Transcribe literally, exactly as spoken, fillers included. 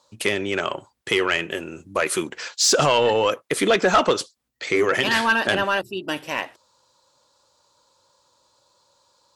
you can, you know, pay rent and buy food. So if you'd like to help us pay rent, and I want to, and, and I want to feed my cat.